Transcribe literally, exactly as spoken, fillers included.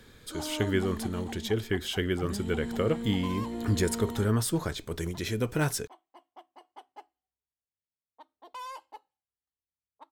To jest wszechwiedzący nauczyciel, wszechwiedzący dyrektor i dziecko, które ma słuchać. Potem idzie się do pracy.